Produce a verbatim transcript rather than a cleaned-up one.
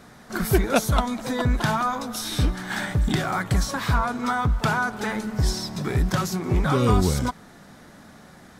Could feel something else. Yeah, I guess I had my bad days, but it doesn't mean I lost my